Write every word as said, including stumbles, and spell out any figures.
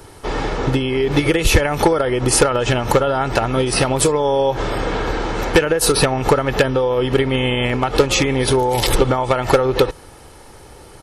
di, di crescere ancora, che di strada ce n'è ancora tanta. Noi siamo solo, per adesso stiamo ancora mettendo i primi mattoncini su, dobbiamo fare ancora tutto